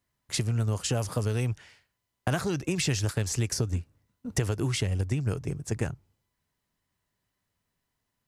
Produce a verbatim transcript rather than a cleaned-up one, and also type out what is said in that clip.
מקשיבים לנו עכשיו, חברים, אנחנו יודעים שיש לכם סליק סודי. תוודאו שהילדים לא יודעים את זה גם.